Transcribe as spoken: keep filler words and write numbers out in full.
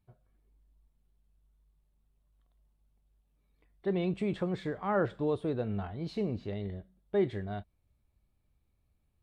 这名据称是二十多岁的男性嫌疑人被指呢